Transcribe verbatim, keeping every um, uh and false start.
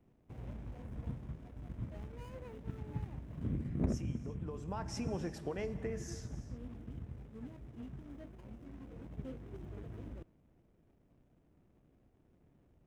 Sí, lo, los máximos exponentes.